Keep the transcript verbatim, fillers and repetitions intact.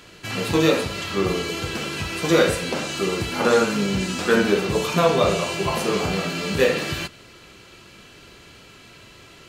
소재, 그, 소재가 있습니다. 그 다른 브랜드에서도 카나우바를 갖고 박스를 많이 만드는데